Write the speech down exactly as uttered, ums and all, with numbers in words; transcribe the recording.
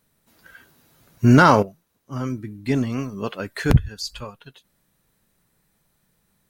Now I'm beginning what I could have started.